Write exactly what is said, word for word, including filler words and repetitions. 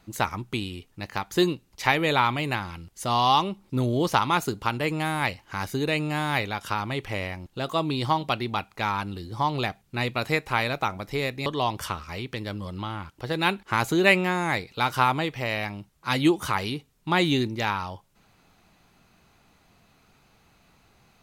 ถึงสามปีนะครับซึ่งใช้เวลาไม่นานสองหนูสามารถสืบพันธุ์ได้ง่ายหาซื้อได้ง่ายราคาไม่แพงแล้วก็มีห้องปฏิบัติการหรือห้องแลบในประเทศไทยและต่างประเทศนี่ทดลองขายเป็นจำนวนมากเพราะฉะนั้นหาซื้อได้ง่ายราคาไม่แพงอายุไขไม่ยืนยาว